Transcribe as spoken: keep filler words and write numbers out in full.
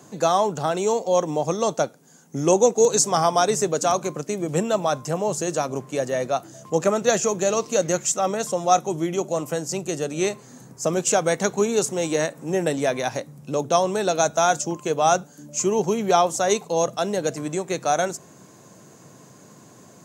गांव, ढाणियों और मोहल्लों तक लोगों को इस महामारी से बचाव के प्रति विभिन्न माध्यमों से जागरूक किया जाएगा। मुख्यमंत्री अशोक गहलोत की अध्यक्षता में सोमवार को वीडियो कॉन्फ्रेंसिंग के जरिए समीक्षा बैठक हुई। इसमें यह निर्णय लिया गया है। लॉकडाउन में लगातार छूट के बाद शुरू हुई व्यावसायिक और अन्य गतिविधियों के कारण